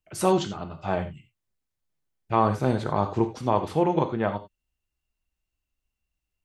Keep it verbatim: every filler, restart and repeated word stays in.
싸우진 않아, 다행히. 상황이 쌓여가지고, 아, 그렇구나 하고 서로가 그냥